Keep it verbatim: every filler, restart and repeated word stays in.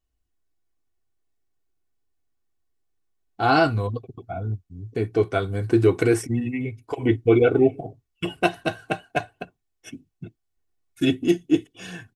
Ah, no, totalmente, totalmente. Yo crecí con Victoria Rufo. Sí.